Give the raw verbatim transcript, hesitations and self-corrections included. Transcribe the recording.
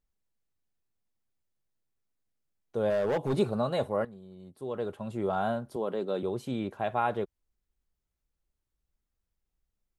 对，我估计可能那会儿你做这个程序员，做这个游戏开发这。